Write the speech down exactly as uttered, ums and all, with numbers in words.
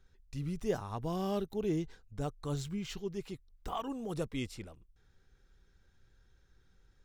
টিভিতে আবার করে "দ্য কসবি শো" দেখে দারুণ মজা পেয়েছিলাম।